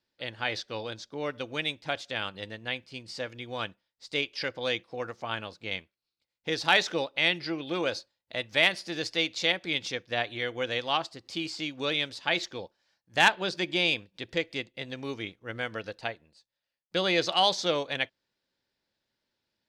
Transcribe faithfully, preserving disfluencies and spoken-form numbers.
in high school and scored the winning touchdown in the nineteen seventy-one state triple A quarterfinals game. His high school, Andrew Lewis, advanced to the state championship that year where they lost to T C Williams High School. That was the game depicted in the movie Remember the Titans. Billy is also an